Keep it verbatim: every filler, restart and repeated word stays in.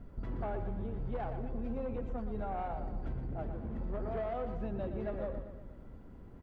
Uh, you, yeah, we, we hear it gets from, you know, uh, uh, drugs and, uh, you know,